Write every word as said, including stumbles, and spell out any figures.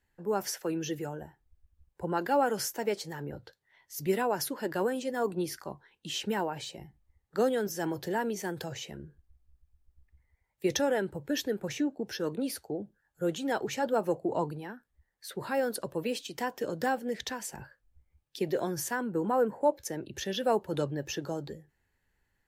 była w swoim żywiole. Pomagała rozstawiać namiot, zbierała suche gałęzie na ognisko i śmiała się, goniąc za motylami z Antosiem. Wieczorem po pysznym posiłku przy ognisku rodzina usiadła wokół ognia, słuchając opowieści taty o dawnych czasach, kiedy on sam był małym chłopcem i przeżywał podobne przygody.